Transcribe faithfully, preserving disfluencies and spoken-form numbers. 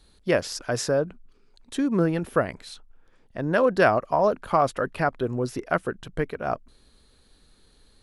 "Yes," I said, "two million francs. And no doubt all it cost our captain was the effort to pick it up."